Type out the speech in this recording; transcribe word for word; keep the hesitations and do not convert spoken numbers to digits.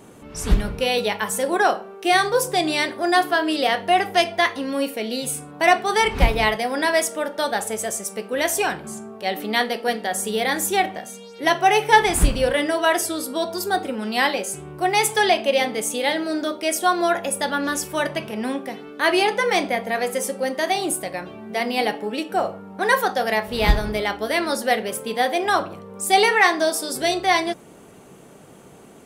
sino que ella aseguró que ambos tenían una familia perfecta y muy feliz. Para poder callar de una vez por todas esas especulaciones, que al final de cuentas sí eran ciertas, la pareja decidió renovar sus votos matrimoniales. Con esto le querían decir al mundo que su amor estaba más fuerte que nunca. Abiertamente a través de su cuenta de Instagram, Daniela publicó una fotografía donde la podemos ver vestida de novia, celebrando sus veinte años